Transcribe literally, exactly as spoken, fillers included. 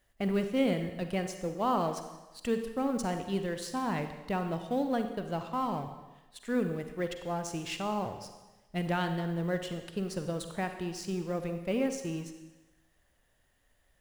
And within, against the walls, stood thrones on either side, down the whole length of the hall, strewn with rich glossy shawls, and on them the merchant kings of those crafty sea-roving Phaeaces.